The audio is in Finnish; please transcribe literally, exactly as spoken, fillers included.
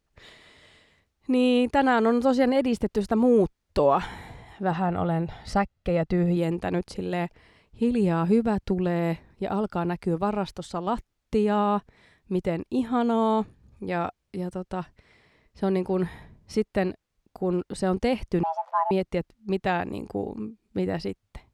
Niin tänään on tosiaan edistetty sitä muuttoa. Vähän olen säkkejä tyhjentänyt silleen hiljaa hyvä tulee ja alkaa näkyä varastossa lattiaa. Miten ihanaa. Ja, ja tota, se on niin kuin, sitten kun se on tehty, niin miettii, että mitä, niin kuin, mitä sitten.